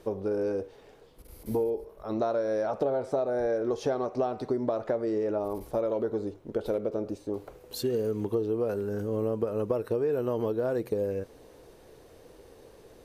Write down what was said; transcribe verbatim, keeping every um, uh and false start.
De, boh, andare a attraversare l'Oceano Atlantico in barca a vela, fare robe così, mi piacerebbe tantissimo. Sì, cose belle, una, una barca a vela no, magari che